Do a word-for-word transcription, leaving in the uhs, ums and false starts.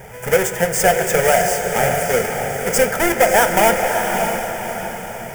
For those ten seconds or less, I am free. It's included by that month.